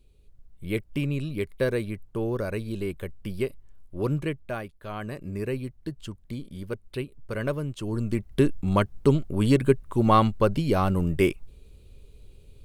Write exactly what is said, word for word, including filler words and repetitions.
எட்டினில் எட்டறையிட்டோர் அறையிலே கட்டிய ஒன்றெட்டாய்க் காண நிரையிட்டுச் சுட்டி இவற்றை பிரணவஞ் சூழ்ந்திட்டு மட்டும் உயிர்கட்குமாம்பதி யானுண்டே.